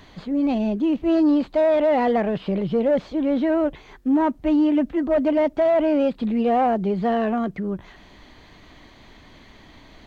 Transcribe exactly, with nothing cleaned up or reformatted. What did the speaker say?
Je suis né du Finistère à La Rochelle, j'ai reçu le jour. Mon pays le plus beau de la terre est celui-là des alentours.